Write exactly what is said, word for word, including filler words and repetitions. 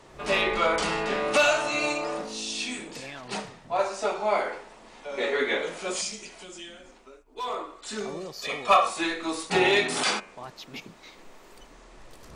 Paper and fuzzy. Shoot. Damn. Why is it so hard? Uh, okay, here we go. Fuzzy, fuzzy eyes. One, two, three popsicle sticks. Watch me.